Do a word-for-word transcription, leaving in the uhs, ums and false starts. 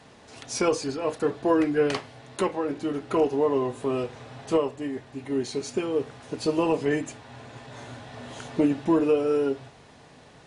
Celsius after pouring the copper into the cold water of uh, twelve degrees. So still, it's a lot of heat when you pour the